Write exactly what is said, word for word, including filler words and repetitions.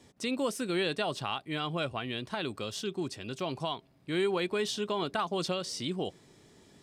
经过四个月的调查，运安会还原太鲁阁事故前的状况。由于违规施工的大货车熄火，